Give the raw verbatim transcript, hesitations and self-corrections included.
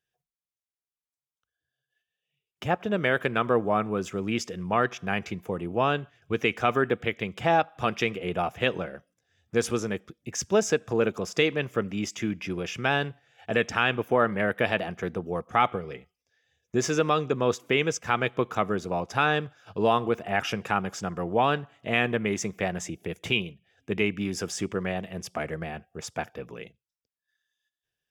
Captain America number one was released in March nineteen forty-one with a cover depicting Cap punching Adolf Hitler. This was an ex- explicit political statement from these two Jewish men at a time before America had entered the war properly. This is among the most famous comic book covers of all time, along with Action Comics number one and Amazing Fantasy fifteen, the debuts of Superman and Spider-Man, respectively.